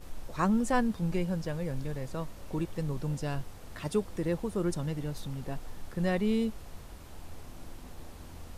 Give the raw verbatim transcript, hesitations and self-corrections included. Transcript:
광산 붕괴 현장을 연결해서 고립된 노동자 가족들의 호소를 전해드렸습니다. 그날이